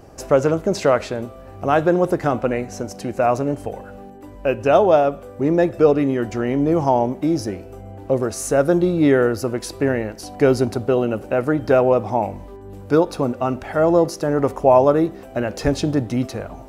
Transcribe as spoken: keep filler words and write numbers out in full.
I'm president of construction, and I've been with the company since two thousand four. At Del Webb, we make building your dream new home easy. Over seventy years of experience goes into building of every Del Webb home, built to an unparalleled standard of quality and attention to detail.